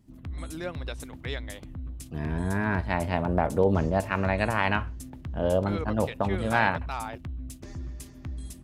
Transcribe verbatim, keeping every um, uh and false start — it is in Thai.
เรื่องมันจะสนุกได้ยังไงอ่าใช่ใช่มันแบบดูเหมือนจะทำอะไรก็ได้เนาะเออมันสนุกตรงที่ว่า